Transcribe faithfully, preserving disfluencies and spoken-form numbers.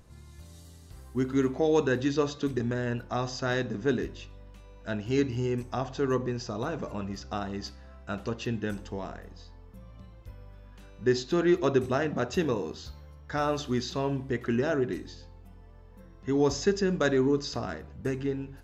We could recall that Jesus took the man outside the village and healed him after rubbing saliva on his eyes and touching them twice. The story of the blind Bartimaeus comes with some peculiarities. He was sitting by the roadside begging